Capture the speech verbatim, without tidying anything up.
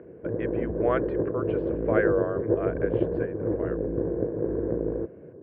if you want to purchase a firearm, uh, I should say the firearm.